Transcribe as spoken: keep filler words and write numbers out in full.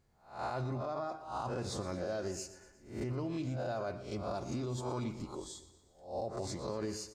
agrupaba a personalidades que no militaban en partidos políticos, opositores